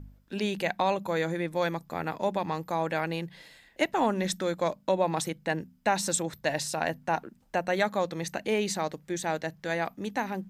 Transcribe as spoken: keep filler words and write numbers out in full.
liike alkoi jo hyvin voimakkaana Obaman kaudella, niin epäonnistuiko Obama sitten tässä suhteessa, että tätä jakautumista ei saatu pysäytettyä ja mitä hän